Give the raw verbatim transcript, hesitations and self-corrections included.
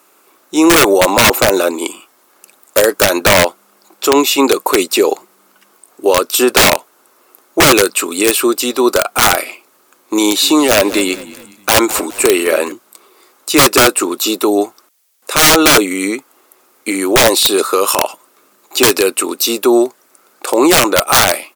因为我冒犯了你而感到衷心的愧疚。我知道为了主耶稣基督的爱，你欣然地安抚罪人，借着主基督，他乐于与万事和好，借着主基督同样的爱